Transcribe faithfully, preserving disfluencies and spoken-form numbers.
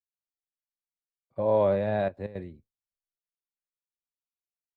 اه يا اتاري.